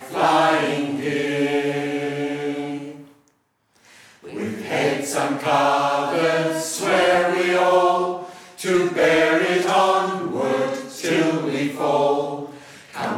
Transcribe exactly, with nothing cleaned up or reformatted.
flying here. With heads uncovered, swear we all to bear it onward till we fall.